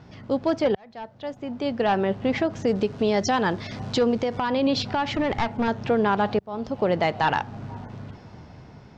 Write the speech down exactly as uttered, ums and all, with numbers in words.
উপজেলার যাত্রা সিদ্দিক গ্রামের কৃষক সিদ্দিক মিয়া জানান, জমিতে পানি নিষ্কাশনের একমাত্র নালাটি বন্ধ করে দেয় তারা।